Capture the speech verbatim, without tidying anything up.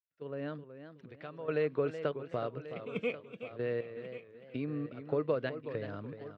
וכמה עולה גולדסטאר בפאב, ואם הכל בו עדיין קיים,